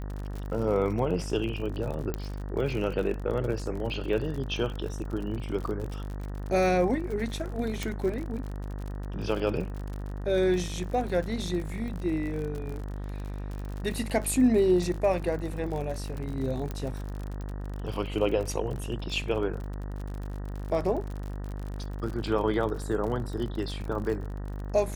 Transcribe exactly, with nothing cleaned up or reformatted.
Euh, moi, les séries que je regarde, ouais, je l'ai regardé pas mal récemment. J'ai regardé Reacher, qui est assez connu, tu dois connaître. Euh, oui, Richard, oui, je le connais, oui. T'as déjà regardé? Euh, j'ai pas regardé, j'ai vu des, euh, des petites capsules, mais j'ai pas regardé vraiment la série euh, entière. Il faudrait que tu la regardes, c'est vraiment une série qui est super belle. Pardon? Faut que tu la regardes, c'est vraiment une série qui est super belle. Oh,